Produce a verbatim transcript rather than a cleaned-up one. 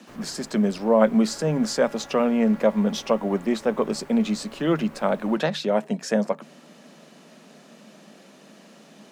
the system is right, and we're seeing the South Australian government struggle with this. They've got this energy security target, which actually I think sounds like